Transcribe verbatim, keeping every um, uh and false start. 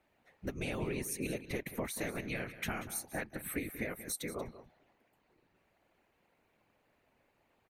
The mayor is elected for seven-year terms at the Free Fair Festival.